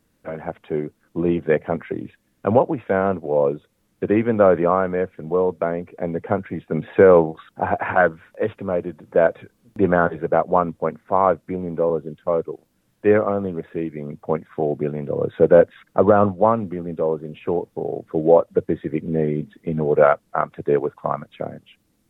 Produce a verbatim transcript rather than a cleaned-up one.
don't have to leave their countries. And what we found was that even though the I M F and World Bank and the countries themselves have estimated that the amount is about one point five billion dollars in total, they're only receiving zero point four billion dollars. So that's around one billion dollars in shortfall for what the Pacific needs in order um, to deal with climate change.